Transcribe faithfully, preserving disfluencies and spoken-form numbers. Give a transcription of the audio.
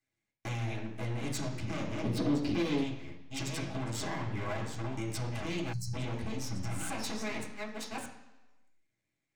And, and it's okay. It's okay just to quote a song here, right? So it's okay not to be okay sometimes. Such a great example.